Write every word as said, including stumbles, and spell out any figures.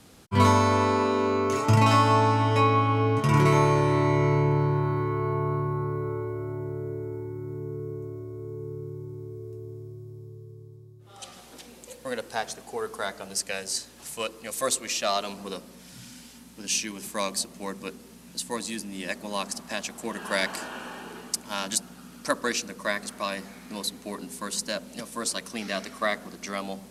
We're going to patch the quarter crack on this guy's foot. You know, first we shot him with a with a shoe with frog support, but as far as using the Equilocks to patch a quarter crack, uh, just preparation of the crack is probably the most important first step. You know, first I cleaned out the crack with a Dremel.